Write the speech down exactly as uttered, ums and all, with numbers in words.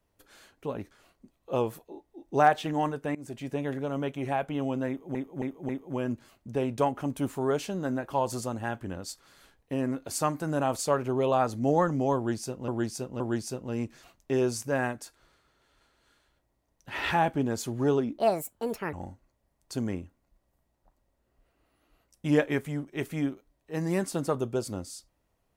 like of latching on to things that you think are going to make you happy, and when they we, we, we, when they don't come to fruition, then that causes unhappiness. And something that I've started to realize more and more recently, recently, recently, is that happiness really is internal to me. Yeah, if you if you in the instance of the business,